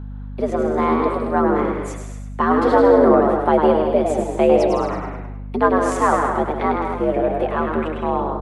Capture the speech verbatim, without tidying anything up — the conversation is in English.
It is a land of romance, bounded on the north by the abyss of Bayswater, and on the south by the amphitheater of the Albert Hall.